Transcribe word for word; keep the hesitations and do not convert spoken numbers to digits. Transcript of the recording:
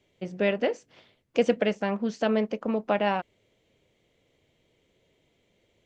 verdes que se prestan justamente como para